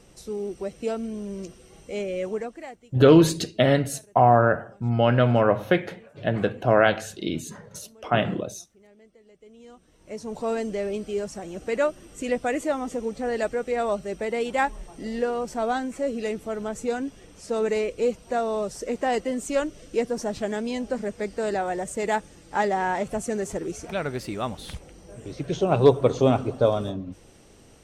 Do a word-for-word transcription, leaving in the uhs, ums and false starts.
su cuestión eh, burocrática. Ghost ants are monomorphic and the thorax is spineless. Finalmente el detenido es un joven de veintidós años, pero si les parece vamos a escuchar de la propia voz de Pereira los avances y la información sobre estos, esta detención y estos allanamientos respecto de la balacera a la estación de servicio. Claro que sí, vamos. En principio son las dos personas que estaban en,